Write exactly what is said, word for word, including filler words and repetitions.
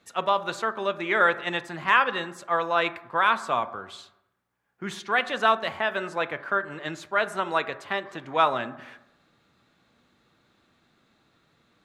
above the circle of the earth, and its inhabitants are like grasshoppers, who stretches out the heavens like a curtain and spreads them like a tent to dwell in,